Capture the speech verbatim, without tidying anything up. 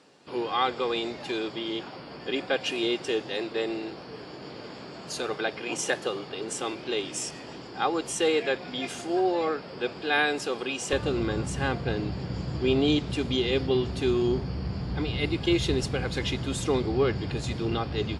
who are going to be repatriated and then sort of like resettled in some place. I would say that before the plans of resettlements happen, we need to be able to, I mean, education is perhaps actually too strong a word, because you do not educate